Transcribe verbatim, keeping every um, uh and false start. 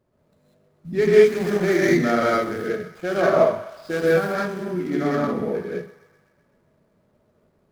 یک جمله این مرده چرا؟ صرفاً روی ایران آورده